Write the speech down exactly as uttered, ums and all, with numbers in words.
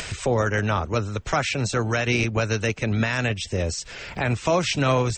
for it or not, whether the Prussians are ready, whether they can manage this. And Foch knows